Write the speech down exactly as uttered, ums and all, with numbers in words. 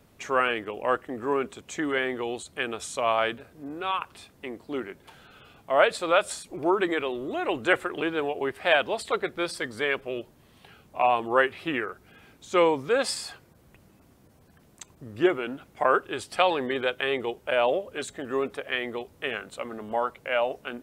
triangle are congruent to two angles and a side not included. All right, so that's wording it a little differently than what we've had. Let's look at this example um, right here. So this given part is telling me that angle L is congruent to angle N. So I'm going to mark L and